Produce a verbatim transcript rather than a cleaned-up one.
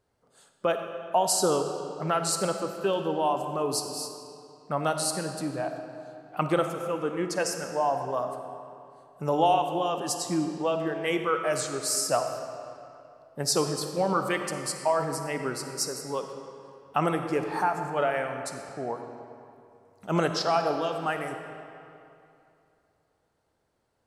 But also, I'm not just going to fulfill the law of Moses. No, I'm not just going to do that. I'm going to fulfill the New Testament law of love. And the law of love is to love your neighbor as yourself. And so his former victims are his neighbors. And he says, look, I'm going to give half of what I own to the poor. I'm going to try to love my neighbor.